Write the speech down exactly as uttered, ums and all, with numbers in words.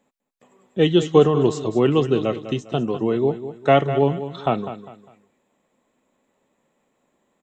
Ellos fueron los abuelos del artista noruego Carl von Hanno.